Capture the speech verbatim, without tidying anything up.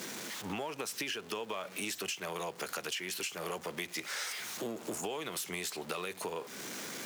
možda stiže doba istočne Europe, kada će istočna Europa biti u, u vojnom smislu daleko